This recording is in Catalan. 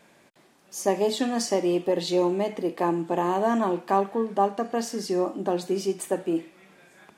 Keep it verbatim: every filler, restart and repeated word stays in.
Segueix una sèrie hipergeomètrica emprada en el càlcul d'alta precisió dels dígits de pi.